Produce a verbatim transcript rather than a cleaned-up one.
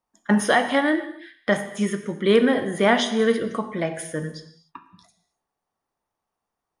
anzuerkennen, dass diese Probleme sehr schwierig und komplex sind.